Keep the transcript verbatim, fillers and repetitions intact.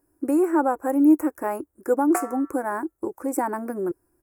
बे हाबाफारिनि थाखाय गोबां सुबुंफोरा उखैजानांदोंमोन।